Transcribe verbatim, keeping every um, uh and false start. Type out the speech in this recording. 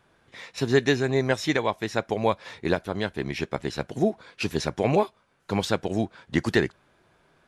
Ça faisait des années, merci d'avoir fait ça pour moi. Et l'infirmière fait, mais j'ai pas fait ça pour vous, j'ai fait ça pour moi. Comment ça pour vous? D'écouter avec